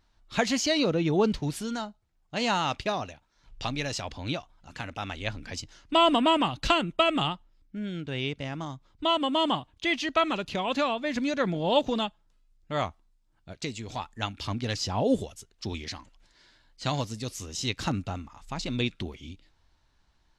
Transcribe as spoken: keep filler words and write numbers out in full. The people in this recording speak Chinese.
还是现有的油温吐司呢？哎呀，漂亮！旁边的小朋友啊，看着斑马也很开心。妈妈，妈妈，看斑马。嗯，对，斑马。妈妈，妈妈，这只斑马的条条为什么有点模糊呢？是吧？呃，这句话让旁边的小伙子注意上了。小伙子就仔细看斑马，发现没对。